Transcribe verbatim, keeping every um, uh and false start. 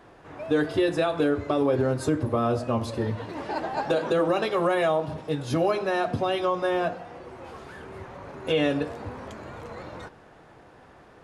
There are kids out there, by the way, they're unsupervised. No, I'm just kidding. They're, they're running around, enjoying that, playing on that. And